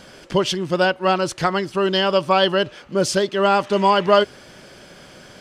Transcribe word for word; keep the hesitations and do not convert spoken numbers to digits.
Pushing for that runners coming through now, the favourite, Masika after My Bro.